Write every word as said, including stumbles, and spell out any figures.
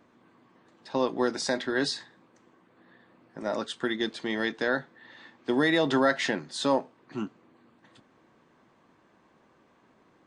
tell it where the center is, and that looks pretty good to me right there. The radial direction. So